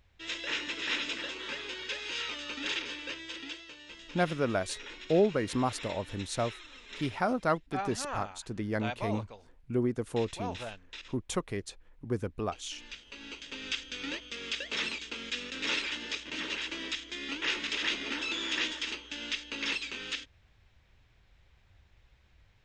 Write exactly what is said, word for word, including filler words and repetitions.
Nevertheless, always master of himself, he held out the Aha. dispatch to the young Diabolical. king, Louis the fourteenth, well, who took it with a blush.